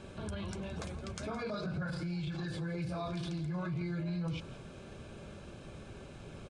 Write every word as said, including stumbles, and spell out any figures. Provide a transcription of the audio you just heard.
Tell me about the prestige of this race. Obviously, you're here, Nino.